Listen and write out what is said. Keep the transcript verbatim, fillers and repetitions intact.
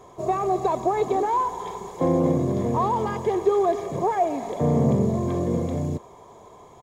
Fellas are breaking up. All I can do is praise it.